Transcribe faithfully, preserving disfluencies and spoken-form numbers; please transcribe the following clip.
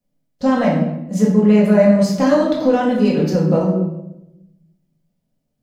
Plamen, заболеваемостта от коронавируса в България